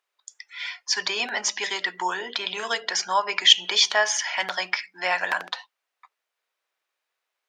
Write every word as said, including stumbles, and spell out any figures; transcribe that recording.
Zudem inspirierte Bull die Lyrik des norwegischen Dichters Henrik Wergeland.